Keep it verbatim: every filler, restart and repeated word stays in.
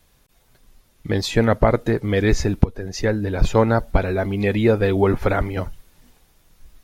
Mención aparte merece el potencial de la zona para la minería del wolframio.